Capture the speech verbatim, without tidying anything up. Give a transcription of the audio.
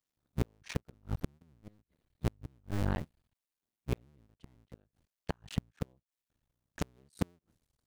是个麻烦女人迎面而来，远远地站着，大声说：主耶稣，